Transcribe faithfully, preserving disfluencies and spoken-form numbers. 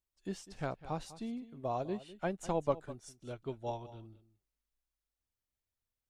Ist Herr Pasti wahrlich ein Zauberkünstler geworden?